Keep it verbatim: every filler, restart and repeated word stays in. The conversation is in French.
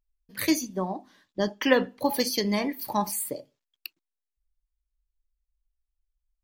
président d'un club professionnel français.